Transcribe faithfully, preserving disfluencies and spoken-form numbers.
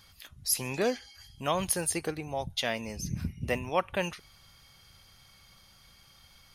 Singer? Nonsensically mock Chinese. Then what country?